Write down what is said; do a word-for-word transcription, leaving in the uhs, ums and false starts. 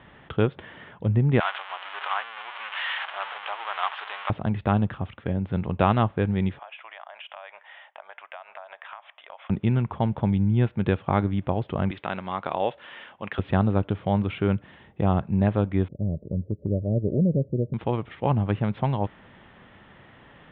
triffst und nimm dir einfach mal diese drei Minuten, ähm, um darüber nachzudenken, was eigentlich deine Kraftquellen sind. Und danach werden wir in die Fallstudie einsteigen, damit du dann deine Kraft, die auch von innen kommt, kombinierst mit der Frage, wie baust du eigentlich deine Marke auf. Und Christiane sagte vorhin so schön, ja, never give up. Und witzigerweise, ohne dass wir das im Vorfeld besprochen haben, weil ich habe einen Song raus